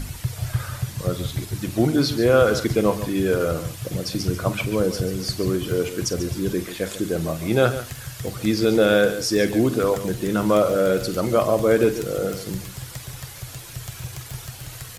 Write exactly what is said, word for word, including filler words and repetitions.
Also es gibt die Bundeswehr, es gibt ja noch die, damals hießen die Kampfschwimmer, jetzt sind es, glaube ich, spezialisierte Kräfte der Marine. Auch die sind äh, sehr gut, auch mit denen haben wir äh, zusammengearbeitet. Äh, sind